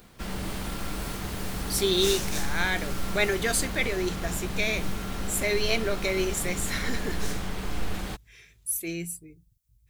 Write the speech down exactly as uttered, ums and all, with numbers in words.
Sí, claro. Bueno, yo soy periodista, así que sé bien lo que dices. Sí, sí.